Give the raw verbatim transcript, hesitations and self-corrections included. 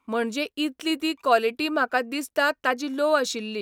म्हणजे इतली ती कॉलिटी म्हाका दिसता ताजी लोव आशिल्ली.